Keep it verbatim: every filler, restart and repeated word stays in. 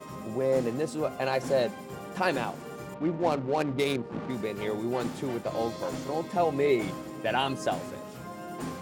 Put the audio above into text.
win, and this is what, and I said, timeout. We won one game from Cuban here. We won two with the old coach. Don't tell me that I'm selfish.